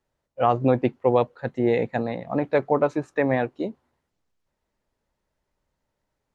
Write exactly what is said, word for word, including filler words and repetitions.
রাজনৈতিক প্রভাব খাটিয়ে এখানে অনেকটা কোটা সিস্টেমে আর কি